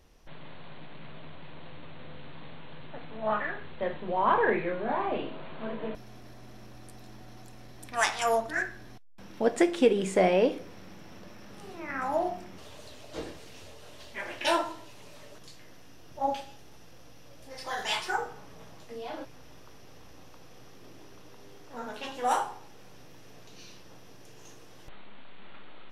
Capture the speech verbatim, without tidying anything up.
That's water. That's water, you're right. What is it? What? What's a kitty say? Meow. There we go. Oh, let's go to the bathroom. Yeah. Want to pick you up?